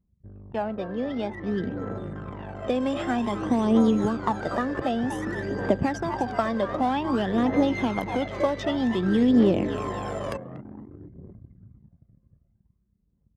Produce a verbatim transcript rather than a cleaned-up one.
During the New Year's Eve, they may hide a coin in one of the dumplings. The person who finds the coin will likely have a good fortune in the new year.